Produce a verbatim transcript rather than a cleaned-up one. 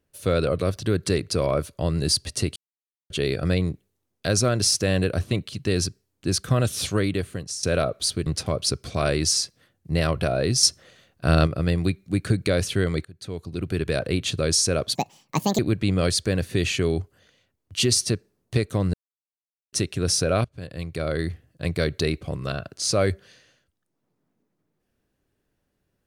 further. I'd love to do a deep dive on this particular strategy. I mean, as I understand it, I think there's there's kind of three different setups within types of plays nowadays. Um, I mean, we, we could go through and we could talk a little bit about each of those setups, but I think it would be most beneficial just to pick on the particular setup and go and go deep on that. So